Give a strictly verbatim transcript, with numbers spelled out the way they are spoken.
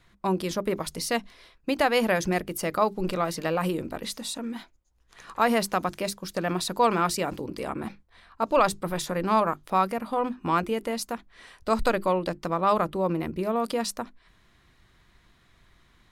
onkin sopivasti se, mitä vehreys merkitsee kaupunkilaisille lähiympäristössämme. Aiheesta ovat keskustelemassa kolme asiantuntijamme. Apulaisprofessori Noora Fagerholm maantieteestä, tohtorikoulutettava Laura Tuominen biologiasta